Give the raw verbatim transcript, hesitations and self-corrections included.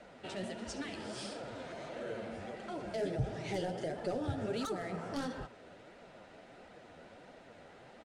chose it for tonight. Oh, Ariel, head up there. Go on. What are you oh, wearing? Uh,